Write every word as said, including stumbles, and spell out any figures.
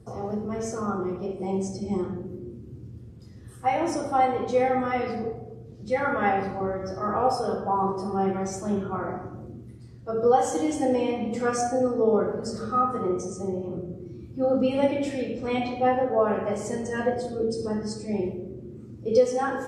And with my song, I give thanks to him. I also find that Jeremiah's, Jeremiah's words are also a balm to my wrestling heart. But blessed is the man who trusts in the Lord, whose confidence is in him. He will be like a tree planted by the water that sends out its roots by the stream. It does not